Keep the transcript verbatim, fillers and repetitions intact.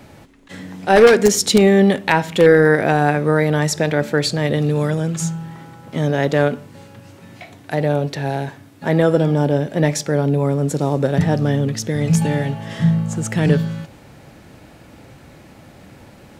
I wrote this tune after uh, Rory and I spent our first night in New Orleans, and I don't, I don't, uh, I know that I'm not a, an expert on New Orleans at all, but I had my own experience there, and this is kind of